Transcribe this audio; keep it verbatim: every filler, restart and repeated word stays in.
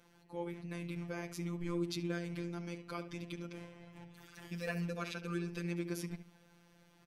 Covid nineteen vaccine ഉപയോഗിച്ചില്ല എങ്കിൽ നമ്മെ കാത്തിരിക്കുന്നത് ഇത് രണ്ട് വർഷത്തിനുള്ളിൽ തന്നെ വികസിപ്പിക്കും.